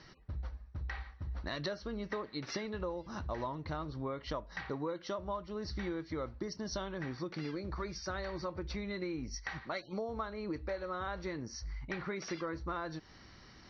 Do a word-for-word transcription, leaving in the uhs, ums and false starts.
Now, just when you thought you'd seen it all, along comes Workshop. The Workshop module is for you if you're a business owner who's looking to increase sales opportunities, make more money with better margins, increase the gross margin